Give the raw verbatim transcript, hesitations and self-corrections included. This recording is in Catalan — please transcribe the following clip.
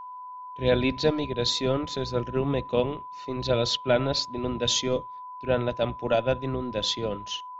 Realitza migracions des del riu Mekong fins a les planes d'inundació durant la temporada d'inundacions.